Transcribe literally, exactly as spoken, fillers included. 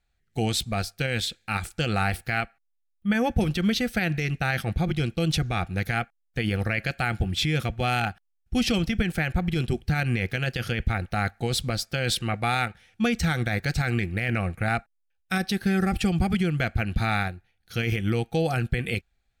Ghostbusters Afterlife ครับแม้ว่าผมจะไม่ใช่แฟนเดนตายของภาพยนตร์ต้นฉบับนะครับแต่อย่างไรก็ตามผมเชื่อครับว่าผู้ชมที่เป็นแฟนภาพยนตร์ทุกท่านเนี่ยก็น่าจะเคยผ่านตา Ghostbusters มาบ้างไม่ทางใดก็ทางหนึ่งแน่นอนครับอาจจะเคยรับชมภาพยนตร์แบบผ่านๆเคยเห็นโลโก้อันเป็นเอก